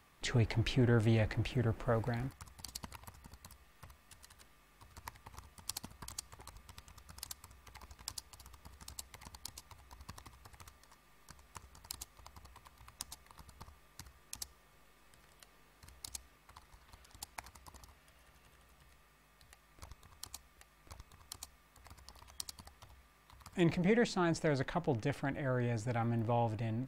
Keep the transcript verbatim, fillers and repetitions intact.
to a computer via computer program. In computer science, there's a couple different areas that I'm involved in.